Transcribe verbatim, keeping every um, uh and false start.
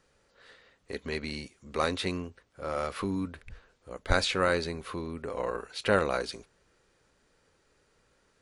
It may be blanching uh, food, or pasteurizing food, or sterilizing.